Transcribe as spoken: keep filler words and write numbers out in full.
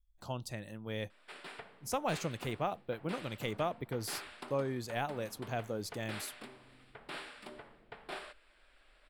content, and we're in some ways trying to keep up, but we're not going to keep up because those outlets would have those games